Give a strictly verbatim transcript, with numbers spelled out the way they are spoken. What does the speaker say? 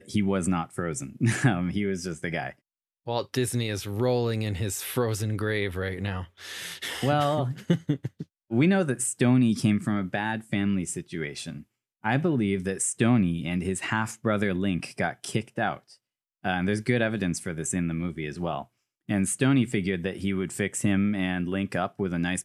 he was not Frozen. um, he was just the guy. Walt Disney is rolling in his frozen grave right now. Well, we know that Stoney came from a bad family situation. I believe that Stoney and his half-brother Link got kicked out. Uh, and there's good evidence for this in the movie as well. And Stoney figured that he would fix him and Link up with a nice